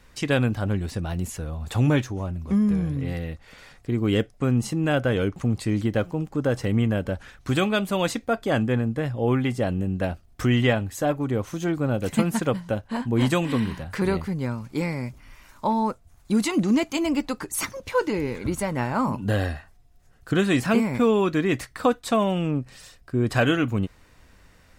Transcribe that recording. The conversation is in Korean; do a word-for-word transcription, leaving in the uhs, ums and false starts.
이라는 단어를 요새 많이 써요. 정말 좋아하는 것들. 음. 예. 그리고 예쁜, 신나다, 열풍, 즐기다, 꿈꾸다, 재미나다. 부정감성어 십밖에 안 되는데 어울리지 않는다. 불량, 싸구려, 후줄근하다, 촌스럽다. 뭐 이 정도입니다. 그렇군요. 예. 예. 어, 요즘 눈에 띄는 게 또 그 상표들이잖아요. 네. 그래서 이 상표들이 예. 특허청 그 자료를 보니